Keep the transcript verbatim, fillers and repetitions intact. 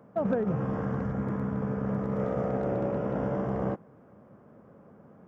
Nothing.